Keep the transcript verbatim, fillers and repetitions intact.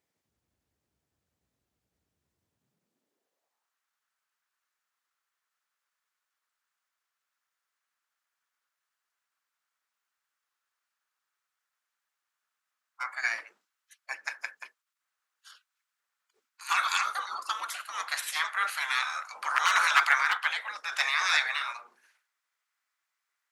Ok. Algo, algo que me gusta mucho es como que siempre al final, o por lo menos en la primera película, te tenían adivinando.